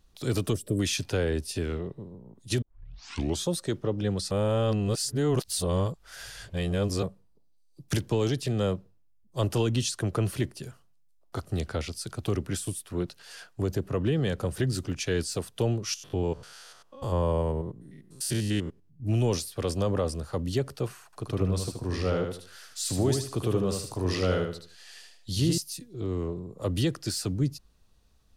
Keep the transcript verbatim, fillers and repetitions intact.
Это то, что вы считаете философская проблема. Предположительно, онтологическом конфликте, как мне кажется, который присутствует в этой проблеме. А конфликт заключается в том, что э, среди множества разнообразных объектов, которые, которые нас окружают, свойств, которые нас окружают, есть э, объекты, события,